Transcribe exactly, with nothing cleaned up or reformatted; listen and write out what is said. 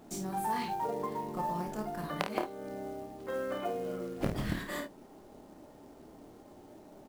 のさい、ここ置いとくからね。